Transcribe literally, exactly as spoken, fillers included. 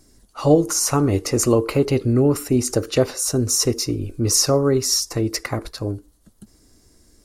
Holts Summit is located northeast of Jefferson City, Missouri's state capital.